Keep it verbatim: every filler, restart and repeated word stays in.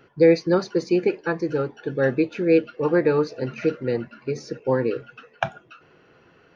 There is no specific antidote to barbiturate overdose and treatment is supportive.